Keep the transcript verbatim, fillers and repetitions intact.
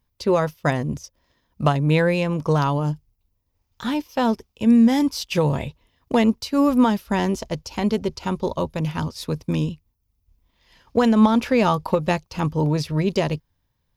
to Our Friends by Miriam Glauer. I felt immense joy when two of my friends attended the temple open house with me. When the Montreal, Quebec temple was rededicated,